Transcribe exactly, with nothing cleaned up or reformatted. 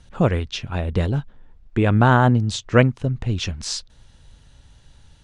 Courage, Iadilla. Be a man in strength and patience.